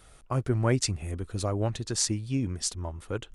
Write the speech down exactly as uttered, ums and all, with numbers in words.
I've been waiting here because I wanted to see you, Mister Mumford.